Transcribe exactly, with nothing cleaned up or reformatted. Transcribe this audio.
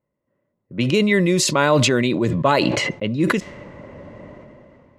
Begin your new smile journey with Byte, and you could